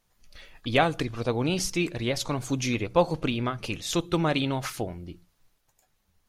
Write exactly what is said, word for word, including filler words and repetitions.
Gli altri protagonisti riescono a fuggire poco prima che il sottomarino affondi.